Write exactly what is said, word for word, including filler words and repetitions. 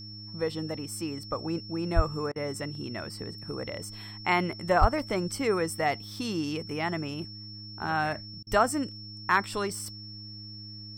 vision that he sees, but we we know who it is and he knows who, who it is. And the other thing, too, is that he, the enemy, uh, doesn't actually